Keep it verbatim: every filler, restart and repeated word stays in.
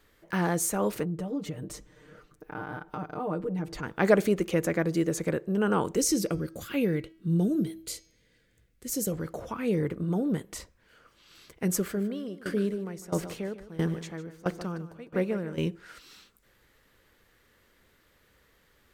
uh, self-indulgent. Uh, oh, I wouldn't have time. I got to feed the kids. I got to do this. I got to, no, no, no. This is a required moment. This is a required moment. And so for me, creating my self-care plan, which I reflect on quite regularly,